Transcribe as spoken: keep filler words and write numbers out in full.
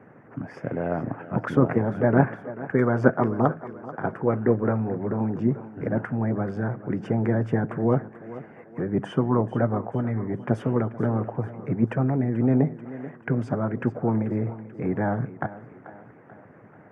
okusookerera ddala twebaza Allah atuwadde obulamu obulungi era tumwebaza buli kyengera kyatuwa ebyo byetusobola okulabako n'ebyo byetutasobola kulabako ebitono n'ebinene tumusaba bitukuumire era